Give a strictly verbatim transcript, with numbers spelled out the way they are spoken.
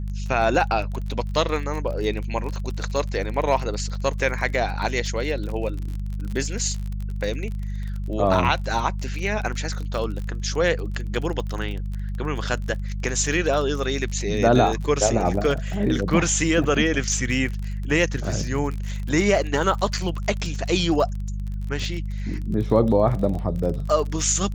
فلا كنت بضطر ان انا ب... يعني في مرات كنت اخترت يعني مره واحده بس اخترت يعني حاجه عاليه شويه اللي هو ال- البيزنس، فاهمني. اه وقعدت قعدت فيها، انا مش عايز كنت اقول لك، كنت شويه ك- جابوا له بطانيه، جابوا له مخده، كان السرير يقدر يقلب س... دلع الكرسي دلع الك... بقى، ايوه ده. الكرسي يقدر يقلب سرير، ليا أيوة. تلفزيون، ليا ان انا اطلب اكل في اي وقت، ماشي. مش وجبة واحدة محددة. اه بالظبط.